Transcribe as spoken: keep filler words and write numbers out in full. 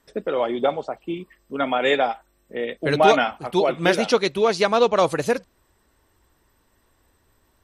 pero ayudamos aquí de una manera eh, humana. Pero tú, tú me has dicho que tú has llamado para ofrecer